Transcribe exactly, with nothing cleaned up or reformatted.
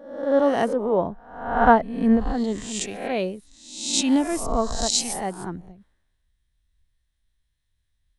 As a rule, but in the pungent country phrase, she never spoke but she said something.